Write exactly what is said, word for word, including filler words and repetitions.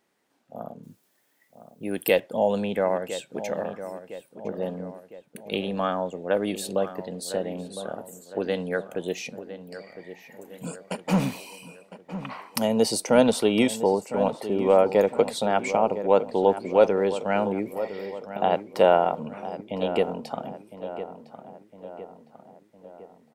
Um, you would get all the meter Rs, which are within eighty miles or whatever you've selected in settings uh, within your position. And this is tremendously useful if you want to uh, get a quick snapshot of what the local weather is around you at um, any given time.